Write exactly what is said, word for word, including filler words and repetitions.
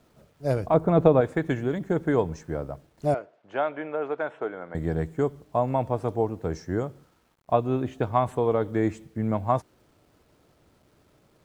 Evet. Akın Atalay FETÖ'cülerin köpeği olmuş bir adam. Evet. Can Dündar zaten söylememe gerek yok. Alman pasaportu taşıyor. Adı işte Hans olarak değişti, bilmem Hans